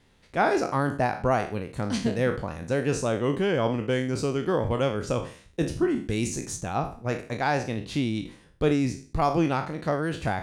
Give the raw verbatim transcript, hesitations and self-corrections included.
Guys aren't that bright when it comes to their plans. They're just like, okay, I'm going to bang this other girl, whatever. So it's pretty basic stuff. Like, a guy's going to cheat, but he's probably not going to cover his tracks.